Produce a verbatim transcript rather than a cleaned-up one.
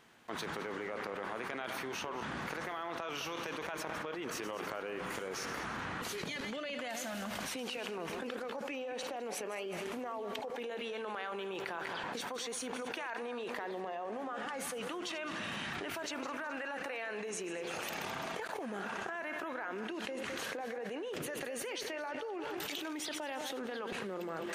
Conceptul de obligatoriu. Adică ne-ar fi ușor, cred că mai mult ajută educația părinților care cresc. E bună ideea sau nu? Sincer nu. Pentru că copiii ăștia nu se mai, n-au copilărie, nu mai au nimica. Deci pur și simplu chiar nimica nu mai au. Numai hai să-i ducem, le facem program de la trei ani de zile. De acum are program, du-te la grădiniță, trezește, la adult. Deci nu mi se pare absolut deloc normal.